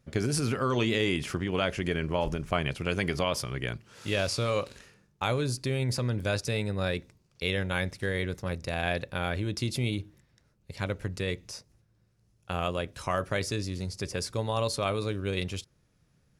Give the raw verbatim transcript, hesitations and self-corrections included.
Because this is early age for people to actually get involved in finance, which I think is awesome again. Yeah, so I was doing some investing in like eighth or ninth grade with my dad. Uh, he would teach me like how to predict uh, like car prices using statistical models. So I was like really interested.